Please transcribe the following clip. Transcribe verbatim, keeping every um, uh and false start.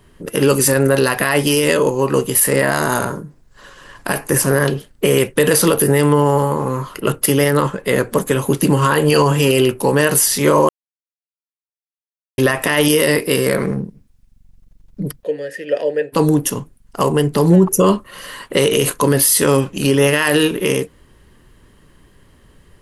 en lo que se venda en la calle o lo que sea artesanal. Eh, pero eso lo tenemos los chilenos eh, porque en los últimos años el comercio en la calle, eh, ¿cómo decirlo? Aumentó mucho. Aumentó mucho. Eh, es comercio ilegal. eh,